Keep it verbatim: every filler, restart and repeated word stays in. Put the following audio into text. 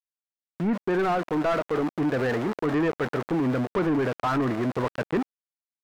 ஈத் பெருநாள் கொண்டாடப்படும் இந்த வேளையில் ஒளிபரப்பப்பட்டிருக்கும் இந்த முப்பது நிமிட காணொளியின் துவக்கத்தில்